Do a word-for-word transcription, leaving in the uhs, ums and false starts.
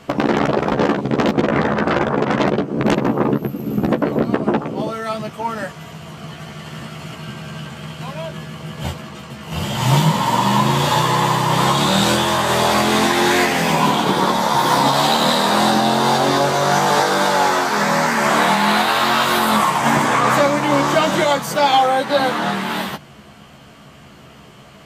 All the way around the corner. That's how we do a junkyard style right there.